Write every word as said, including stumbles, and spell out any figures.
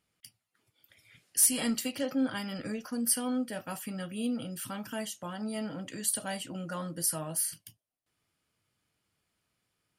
Sie entwickelten einen Ölkonzern, der Raffinerien in Frankreich, Spanien und Österreich-Ungarn besaß.